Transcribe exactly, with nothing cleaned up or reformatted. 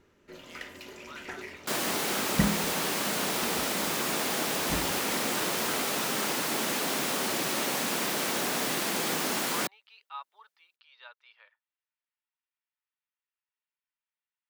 आपूर्ति की जाती है।